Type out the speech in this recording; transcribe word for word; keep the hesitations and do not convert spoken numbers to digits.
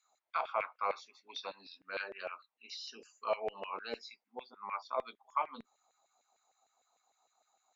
Axaṭer s ufus anezmar i aɣ-issufeɣ Umeɣlal si tmurt n Maṣer deg uxxam-nneɣ.